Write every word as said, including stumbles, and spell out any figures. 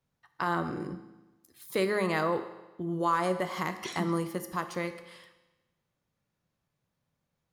um, figuring out why the heck Emily Fitzpatrick